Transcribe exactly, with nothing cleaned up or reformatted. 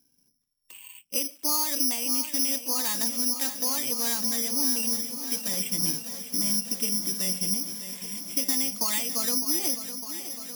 এরপর ম্যারিনেশনের পর আধা ঘন্টা পর এবার আমরা যাব মেন প্রিপারেশনে, মেন চিকেন প্রিপারেশনে। সেখানে কড়াই গরম হলে